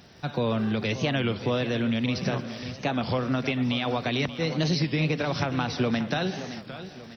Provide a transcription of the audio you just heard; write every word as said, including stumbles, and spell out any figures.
con lo que decían hoy los jugadores del Unionistas, que a lo mejor no tienen ni agua caliente. No sé si tienen que trabajar más lo mental